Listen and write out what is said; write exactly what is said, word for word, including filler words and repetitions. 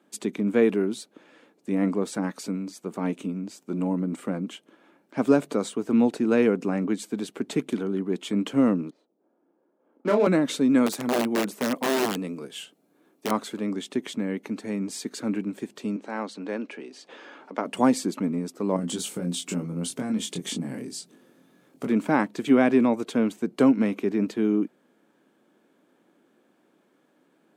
invaders, the Anglo-Saxons, the Vikings, the Norman French, have left us with a multi-layered language that is particularly rich in terms. No one actually knows how many words there are in English. The Oxford English Dictionary contains six hundred fifteen thousand entries, about twice as many as the largest French, German, or Spanish dictionaries. But in fact, if you add in all the terms that don't make it into